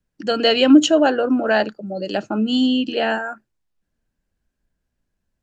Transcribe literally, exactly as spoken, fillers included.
donde había mucho valor moral, como de la familia.